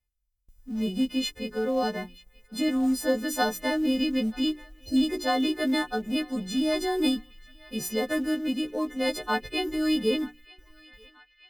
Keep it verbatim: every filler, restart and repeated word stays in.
मिगी किश फिकर होआ दा जे रूम सर्विस आस्तै मेरी विनती ठीक चाल्ली कन्नै अग्गें पुज्जी ऐ जां नेईं। इसलै तगर मिगी होटलै च अट्ठ घैंटे होई गे न।